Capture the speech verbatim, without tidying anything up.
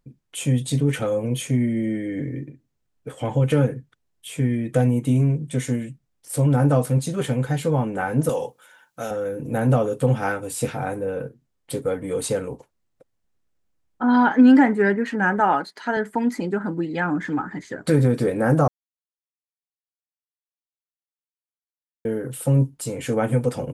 去基督城、去皇后镇、去丹尼丁，就是从南岛从基督城开始往南走，呃，南岛的东海岸和西海岸的这个旅游线路。啊，您感觉就是南岛它的风情就很不一样，是吗？还是？对对对，南岛是风景是完全不同。